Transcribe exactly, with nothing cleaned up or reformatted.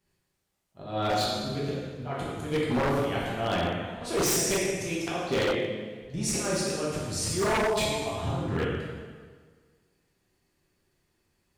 Uh, so with Doctor Vivek Murthy after nine. So his second date update, these guys went from zero to one hundred.